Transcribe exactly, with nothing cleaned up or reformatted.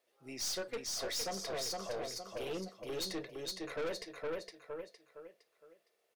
These circuits are sometimes, sometimes called gain, boosted, boosted, current, current, current, current, current.